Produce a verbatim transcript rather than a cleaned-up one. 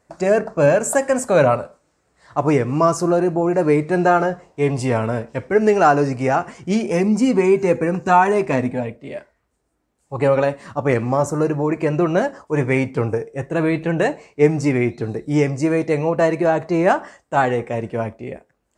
Metre per second square ആണ്. അപ്പോൾ M മാസുള്ള ഒരു ബോഡിയുടെ വെയിറ്റ് എന്താണ്? എം ജി ആണ്. എപ്പോഴും നിങ്ങൾ ആലോചിക്കുക, ഈ എം ജി വെയിറ്റ് എപ്പോഴും താഴേക്കായിരിക്കും ആക്ട് ചെയ്യുക. ഓക്കെ മക്കളെ, അപ്പോൾ എം മാസുള്ള ഒരു ബോഡിക്ക് എന്തുണ്ട്? ഒരു വെയിറ്റ് ഉണ്ട്. എത്ര വെയിറ്റ് ഉണ്ട്? എം ജി വെയിറ്റ് ഉണ്ട്. ഈ എം ജി വെയിറ്റ് എങ്ങോട്ടായിരിക്കും ആക്ട് ചെയ്യുക? താഴേക്കായിരിക്കും ആക്ട് ചെയ്യുക.